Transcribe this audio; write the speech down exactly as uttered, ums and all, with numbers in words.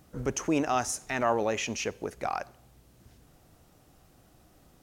between us and our relationship with God.